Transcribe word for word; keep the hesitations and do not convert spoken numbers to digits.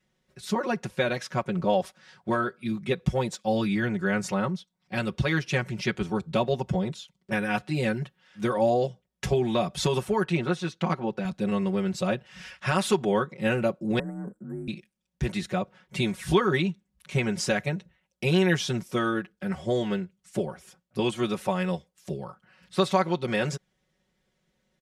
It's sort of like the FedEx Cup in golf, where you get points all year in the Grand Slams, and the Players' Championship is worth double the points, and at the end, they're all totaled up. So the four teams, let's just talk about that then on the women's side. Hasselborg ended up winning the Pinty's Cup. Team Fleury came in second, Anderson third, and Holman fourth. Those were the final four. So let's talk about the men's.